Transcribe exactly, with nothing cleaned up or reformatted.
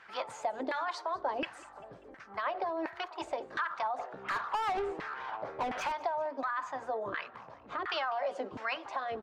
Get seven dollars small bites, nine dollars and fifty cents cocktails, half price, and ten dollars glasses of wine. Happy hour is a great time